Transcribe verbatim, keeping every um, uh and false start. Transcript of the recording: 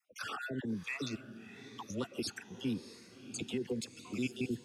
time and vision of what this could be, to get them to believe